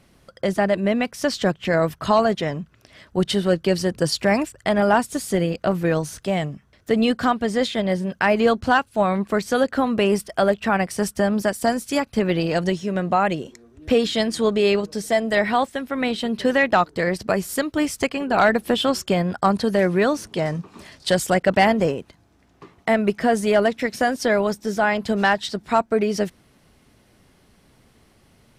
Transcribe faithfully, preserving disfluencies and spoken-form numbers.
is that it mimics the structure of collagen, which is what gives it the strength and elasticity of real skin. The new composition is an ideal platform for silicone-based electronic systems that sense the activity of the human body. Patients will be able to send their health information to their doctors by simply sticking the artificial skin onto their real skin, just like a band-aid. And because the electric sensor was designed to match the properties of